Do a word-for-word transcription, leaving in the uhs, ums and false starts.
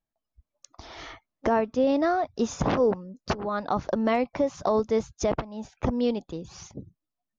Gardena is home to one of America's oldest Japanese communities.